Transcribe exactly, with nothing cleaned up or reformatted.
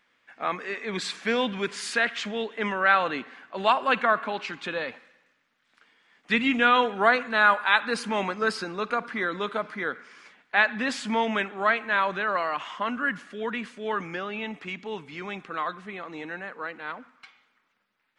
Um, it, it was filled with sexual immorality, a lot like our culture today. Did you know right now, at this moment, listen, look up here, look up here. At this moment, right now, there are one hundred forty-four million people viewing pornography on the internet right now.